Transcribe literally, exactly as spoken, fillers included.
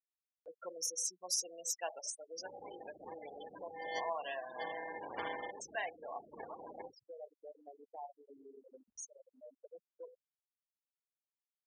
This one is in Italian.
è come se si fosse innescata questa cosa qui, per cui ogni ore sveglio a quella di normalità di essere veramente